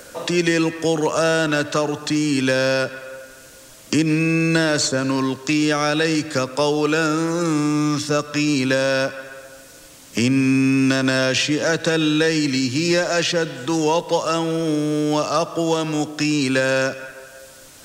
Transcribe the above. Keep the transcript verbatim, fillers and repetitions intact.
ورتل القرآن ترتيلا إنا سنلقي عليك قولا ثقيلا إن ناشئة الليل هي أشد وطئا وأقوم قيلا